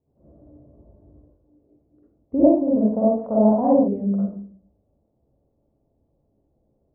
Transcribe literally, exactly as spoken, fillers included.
Песня Высоцкого «Овека».